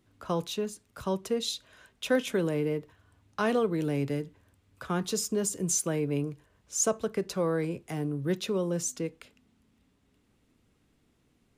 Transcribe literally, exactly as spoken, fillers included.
cultish, cultish, church-related, idol-related, consciousness-enslaving, supplicatory, and ritualistic